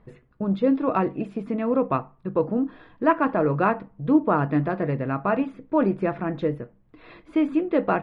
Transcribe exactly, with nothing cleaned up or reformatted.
un centru al ISIS în Europa, după cum l-a catalogat, după atentatele de la Paris, poliția franceză. Se simte